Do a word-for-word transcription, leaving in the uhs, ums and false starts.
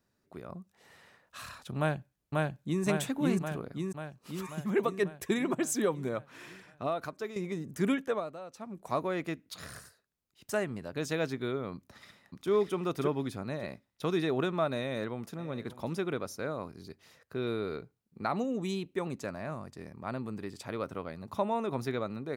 고요. 하, 정말 정말 인생 최고의 인트로예요. 이말밖에 드릴 말씀이 없네요. 아, 갑자기 이게 들을 때마다 참 과거에 이렇게 참 휩싸입니다. 그래서 제가 지금 쭉 좀 더 들어보기 전에 저도 이제 오랜만에 앨범을 트는 거니까 검색을 해봤어요. 이제 그 나무위병 있잖아요. 이제 많은 분들이 이제 자료가 들어가 있는 커먼을 검색해봤는데